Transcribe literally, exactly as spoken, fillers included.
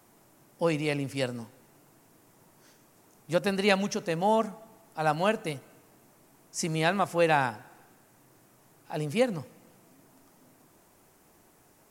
o iría al infierno. Yo tendría mucho temor a la muerte si mi alma fuera al infierno.